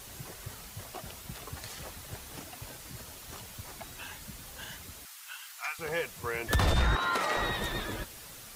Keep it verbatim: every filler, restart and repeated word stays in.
Ahead, friend.